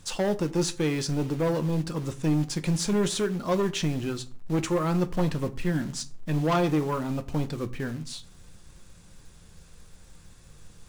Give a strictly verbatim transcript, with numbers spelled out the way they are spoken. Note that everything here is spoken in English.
It's halt at this phase in the development of the thing to consider certain other changes which were on the point of appearance, and why they were on the point of appearance.